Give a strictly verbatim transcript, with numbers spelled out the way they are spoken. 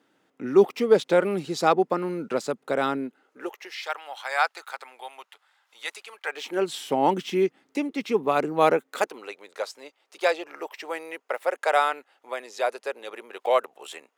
لُکھ چھِ ویسٹٲرٕن حِسابہٕ پَنُن ڈرٛس اَپ کَران لُکھ چھُ شرمو حیا تہِ ختم گوٚمُت ییٚتِکۍ یِم ٹرٛیڈِشنَل سانٛگ چھِ تِم تہِ چھِ وارٕ وارٕ ختم لٔگمٕتۍ گژھنہِ تِکیازِ لُکھ چھِ وۄنۍ پرٛیفَر کَران وۄنۍ زیادٕ تَر نیٚبرِم رِکاڈ بوزٕنۍ